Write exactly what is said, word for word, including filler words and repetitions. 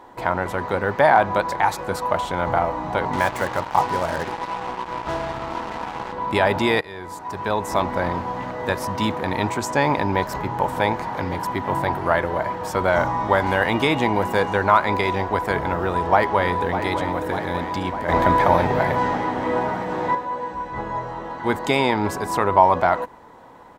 Counters are good or bad, but to ask this question about the metric of popularity. The idea is to build something that's deep and interesting and makes people think and makes people think right away. So that when they're engaging with it, they're not engaging with it in a really light way, they're engaging with it in a deep and compelling way. With games, it's sort of all about